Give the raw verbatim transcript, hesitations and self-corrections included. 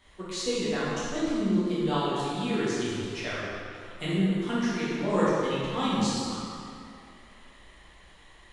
Work State about twenty million dollars a year is given to charity, and in the country at large many times as much.